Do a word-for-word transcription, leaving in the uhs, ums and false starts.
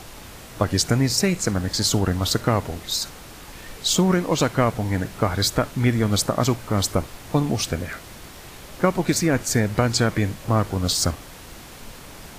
Pakistanin seitsemänneksi suurimmassa kaupungissa. Suurin osa kaupungin kahdesta miljoonasta asukkaasta on muslimeja. Kaupunki sijaitsee Punjabin maakunnassa